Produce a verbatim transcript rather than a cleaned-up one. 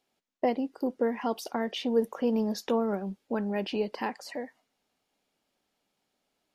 Betty Cooper helps Archie with cleaning a storeroom when Reggie attacks her.